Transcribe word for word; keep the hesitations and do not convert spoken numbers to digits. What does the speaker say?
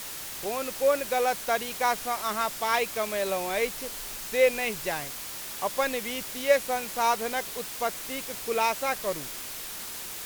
कोन कोन गलत तरीकासँ अहाँ पाइ कमेलहुँ अछि से नहि जानि अपन वित्तीय संसाधनक उत्पत्तिक खुलासा करू।